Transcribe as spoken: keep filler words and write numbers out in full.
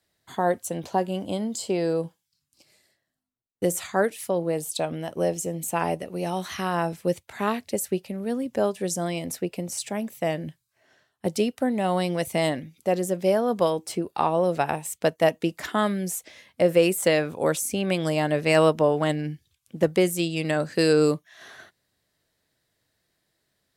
hearts and plugging into this heartful wisdom that lives inside that we all have. With practice, we can really build resilience. We can strengthen a deeper knowing within that is available to all of us, but that becomes evasive or seemingly unavailable when the busy you-know-who